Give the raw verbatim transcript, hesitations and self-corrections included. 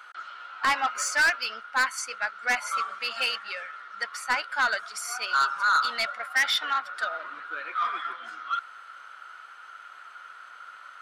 I'm observing passive-aggressive behavior, the psychologist said uh-huh. in a professional tone.